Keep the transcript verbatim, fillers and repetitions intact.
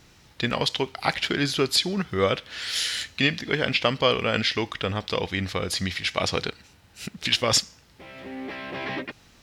den Ausdruck aktuelle Situation hört, nehmt euch einen Stammball oder einen Schluck, dann habt ihr auf jeden Fall ziemlich viel Spaß heute. Viel Spaß!